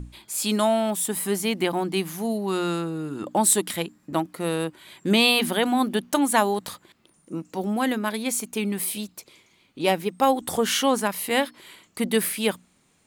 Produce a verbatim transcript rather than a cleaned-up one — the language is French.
Sinon, on se faisait des rendez-vous euh, en secret. Donc, euh, mais vraiment de temps à autre. Pour moi, le marié, c'était une fuite. Il n'y avait pas autre chose à faire que de fuir.